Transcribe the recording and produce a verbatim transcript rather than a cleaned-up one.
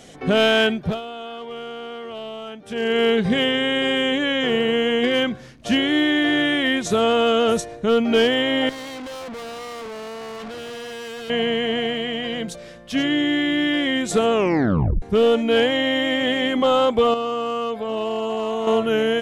and power unto him. Jesus, the name of all names. Jesus, the name above all names.